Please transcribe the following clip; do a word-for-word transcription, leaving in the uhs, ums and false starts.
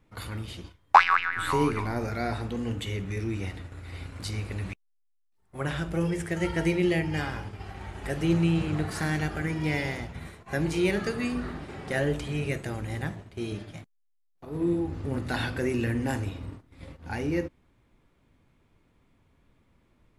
खानी सी उसे गला दरा अस दोनों जे बेरू ही हैं जे कने हुण अस प्रॉमिस करदे कदी नहीं लड़ना कदी नहीं नुकसान अपना ही है समझिए ना तो भी चल ठीक है तो है ना ठीक है हुण तां कदी लड़ना नहीं आइए